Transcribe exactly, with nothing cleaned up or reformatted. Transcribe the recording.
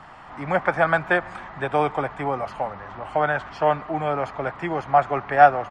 Y muy especialmente de todo el colectivo de los jóvenes. Los jóvenes son uno de los colectivos más golpeados